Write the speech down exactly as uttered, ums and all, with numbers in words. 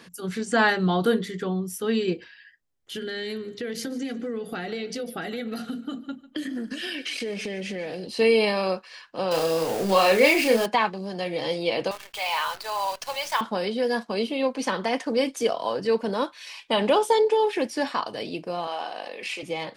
总是在矛盾之中，所以只能就是相见不如怀念，就怀念吧。是是是，所以呃，我认识的大部分的人也都是这样，就特别想回去，但回去又不想待特别久，就可能两周、三周是最好的一个时间。